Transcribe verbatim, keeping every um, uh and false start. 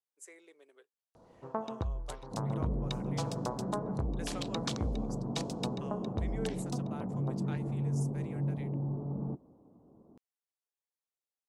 insanely minimal. Uh, but we'll talk about that later. Let's talk about Vimeo first. Uh, Vimeo is such a platform which I feel is very underrated.